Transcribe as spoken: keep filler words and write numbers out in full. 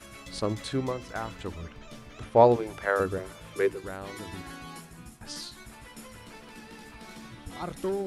Some two months afterward, the following paragraph made the round of the press. Arthur